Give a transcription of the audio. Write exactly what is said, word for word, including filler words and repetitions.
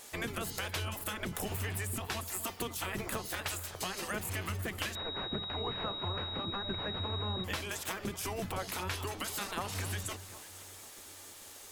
In das Battle auf deinem Profil siehst du aus, als ob du entscheiden kannst. Mein Rap-Skill wird verglichen mit Cold-Sabbat von meines Ex-Ballern. Ähnlichkeit mit Chewbacca, du bist ein Arschgesicht.